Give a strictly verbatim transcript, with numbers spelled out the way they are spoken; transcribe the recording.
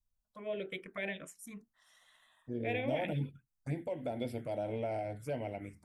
todo lo que hay que pagar en la oficina. Sí, Pero no, bueno, es, es importante separar la, ¿qué se llama? La amistad